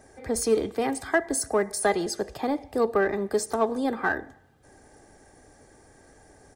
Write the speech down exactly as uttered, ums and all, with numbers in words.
pursued advanced harpsichord studies with Kenneth Gilbert and Gustav Leonhardt.